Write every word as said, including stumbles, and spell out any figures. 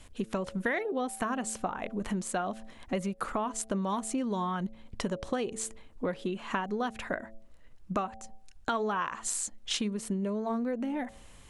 He felt very well satisfied with himself as he crossed the mossy lawn to the place where he had left her. But, alas, she was no longer there.